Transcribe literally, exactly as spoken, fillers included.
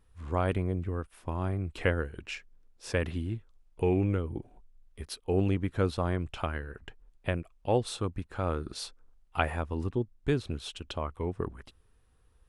riding in your fine carriage," said he. "Oh no, it's only because I am tired, and also because I have a little business to talk over with you."